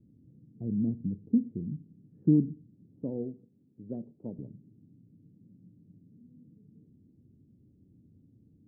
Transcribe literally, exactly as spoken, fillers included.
a mathematician should solve that problem.